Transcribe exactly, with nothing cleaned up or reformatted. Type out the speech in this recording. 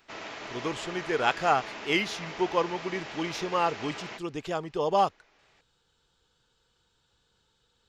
প্রদর্শনীতে রাখা এই শিল্পকর্মগুলির পরিসীমা আর বৈচিত্র্য দেখে আমি তো অবাক!